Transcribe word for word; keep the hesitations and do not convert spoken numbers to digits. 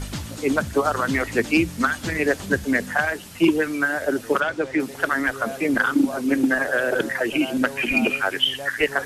يمثلوا أربعمائة وثلاثين مع ثمانية آلاف وثلاثمائة حاج، فيهم الفرادى وفيهم سبعمائة وخمسين عام من الحجيج المسؤولين بالخارج.